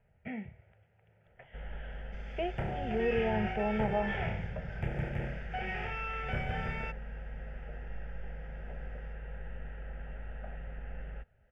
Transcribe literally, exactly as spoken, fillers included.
Песни Юрия Антонова.